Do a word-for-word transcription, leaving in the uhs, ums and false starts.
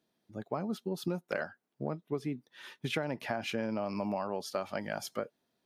Like, why was Will Smith there? What was he? He's trying to cash in on the Marvel stuff, I guess. But